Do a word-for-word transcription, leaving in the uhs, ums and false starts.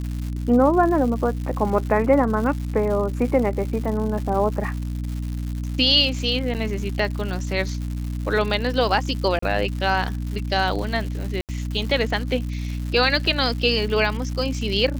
No van a lo mejor como tal de la mano, pero sí se necesitan unas a otras. Sí, sí, se necesita conocer por lo menos lo básico, ¿verdad? De cada, de cada una. Entonces, qué interesante. Qué bueno que no, que logramos coincidir